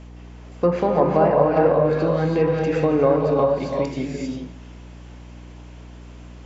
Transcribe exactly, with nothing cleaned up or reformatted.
Perform a buy order of two hundred fifty-four lots of equity.